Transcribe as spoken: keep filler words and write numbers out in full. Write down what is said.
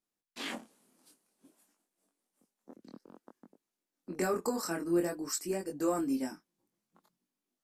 Gaurko jarduera guztiak doan dira.